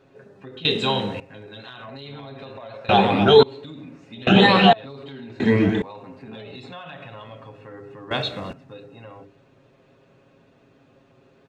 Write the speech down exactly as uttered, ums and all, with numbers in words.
for kids only. I mean, they're not only even like so far as saying no students. You know, no students are welcome to. I mean, it's not economical for for restaurants, but you know.